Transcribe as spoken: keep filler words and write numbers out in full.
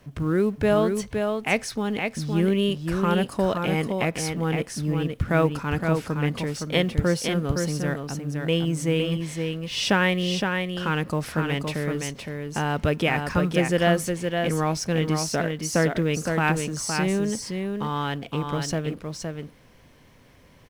Brew build, build X one, X one Uni, Uni Conical, and X one, X one Uni Pro Uni Conical Pro fermenters in person. In those person. Things are those amazing, amazing, shiny, shiny Conical fermenters. fermenters. Uh, but yeah, uh, come, but visit, yeah us, come visit us, and we're also going to do start, do start, start doing start classes, doing classes soon, soon on April seventh.